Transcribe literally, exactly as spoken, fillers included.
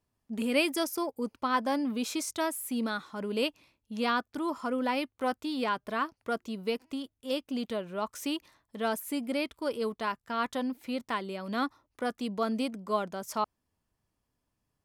धेरैजसो उत्पादन विशिष्ट सीमाहरूले यात्रुहरूलाई प्रति यात्रा, प्रति व्यक्ति एक लिटर रक्सी र सिगरेटको एउटा कार्टन फिर्ता ल्याउन प्रतिबन्धित गर्दछ।